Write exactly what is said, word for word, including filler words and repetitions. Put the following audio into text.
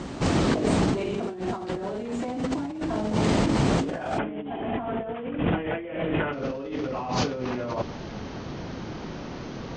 Maybe from an accountability standpoint? Um, yeah, I mean, accountability? I, I get accountability, but also, you know,